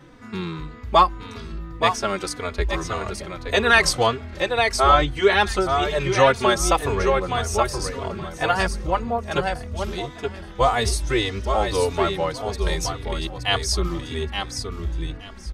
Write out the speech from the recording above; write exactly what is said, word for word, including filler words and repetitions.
Hmm. Well, next time I'm just gonna take the next time I'm just gonna take in the next one. In the next uh, one, you absolutely uh, enjoyed you absolutely my suffering enjoyed my suffering. And I have one more and I have one more clip where I streamed, although my voice was basically absolutely, absolutely, absolutely.